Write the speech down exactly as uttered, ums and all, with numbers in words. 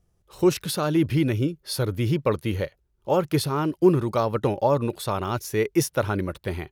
خشک سالی بھی نہیں سردی ہی پڑتی ہے اور کسان ان رکاوٹوں اور نقصانات سے اس طرح نمٹتے ہیں۔